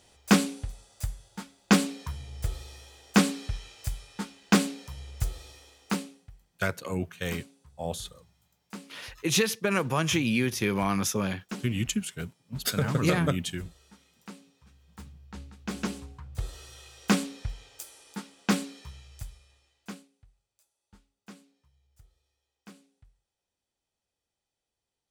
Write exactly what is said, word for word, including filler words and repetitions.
That's okay also. It's just been a bunch of YouTube, honestly. Dude, YouTube's good. I'll spend hours yeah. on YouTube.